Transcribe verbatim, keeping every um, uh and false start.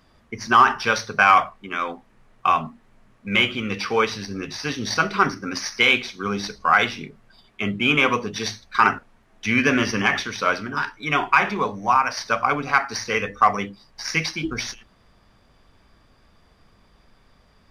it's not just about, you know, um, making the choices and the decisions. Sometimes the mistakes really surprise you, and being able to just kind of do them as an exercise. I mean, I, you know, I do a lot of stuff. I would have to say that probably sixty percent